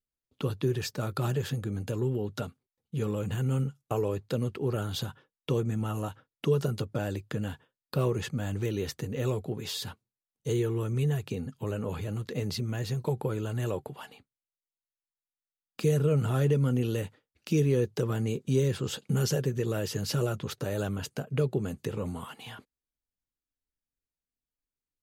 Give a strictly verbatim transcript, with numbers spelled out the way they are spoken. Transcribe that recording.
tuhatyhdeksänsataakahdeksankymmentäluvulta, jolloin hän on aloittanut uransa toimimalla tuotantopäällikkönä Kaurismäen veljesten elokuvissa, ja jolloin minäkin olen ohjannut ensimmäisen koko illan elokuvani. Kerron Haidemannille kirjoittavani Jeesus Nasaretilaisen salatusta elämästä dokumenttiromaania.